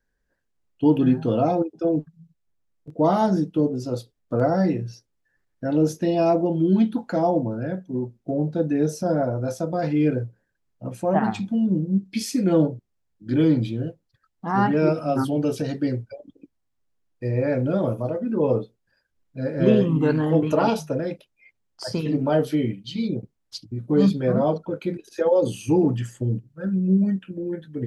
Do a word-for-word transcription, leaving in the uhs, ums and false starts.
todo o litoral, então quase todas as praias, elas têm água muito calma, né? Por conta dessa, dessa barreira. Ela forma Tá. tipo um, um piscinão grande, né? Você Ah, vê que a- as legal. ondas se arrebentando. É, não, é maravilhoso. É, é, Lindo, e né? Lindo. contrasta, né? Aquele Sim. mar verdinho, de cor Uhum. esmeralda, com aquele céu azul de fundo. É muito, muito bonito.